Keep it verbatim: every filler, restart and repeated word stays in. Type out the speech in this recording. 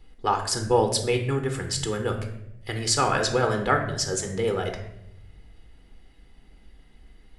Locks and bolts made no difference to Anouk, and he saw as well in darkness as in daylight.